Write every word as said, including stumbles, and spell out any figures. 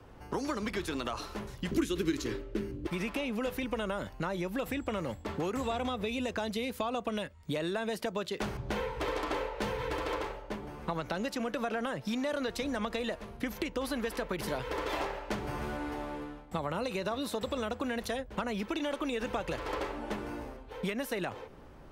ரொம்ப நம்பிக்கை வச்சிருந்தடா, இப்படி சொத்து பிரிச்சு. இதுக்கே இவ்வளவு ஃபீல் பண்ணனா நான் எவ்வளவு ஃபீல் பண்ணணும்? ஒரு வாரமா வெயில்ல காஞ்சி ஃபாலோ பண்ண, எல்லாம் வேஸ்டா போச்சு. அவன் தங்கச்சி மட்டும் வரலனா இந்நேரம் அந்த செயின் நம்ம கையில பிப்டி தௌசண்ட் வேஸ்டா போயிடுச்சுடா. அவனால ஏதாவது சொதப்பல் நடக்கும்னு நினைச்சேன், ஆனா இப்படி நடக்கும்னு எதிர்பார்க்கல. என்ன செய்யலாம்?